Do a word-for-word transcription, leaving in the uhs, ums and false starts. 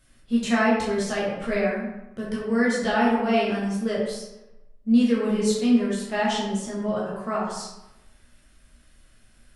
He tried to recite a prayer, but the words died away on his lips. Neither would his fingers fashion the symbol of a cross.